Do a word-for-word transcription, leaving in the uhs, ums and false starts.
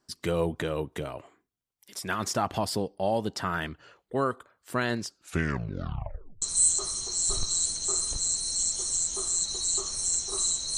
go, go, go. It's nonstop hustle all the time. Work, friends, family.